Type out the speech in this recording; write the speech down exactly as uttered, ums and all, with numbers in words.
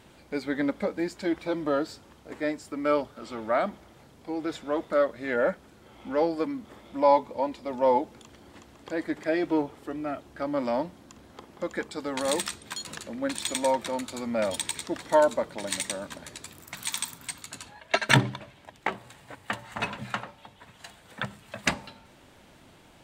is we're going to put these two timbers against the mill as a ramp, pull this rope out here, roll the log onto the rope, take a cable from that come along, hook it to the rope and winch the log onto the mill. It's called power buckling apparently.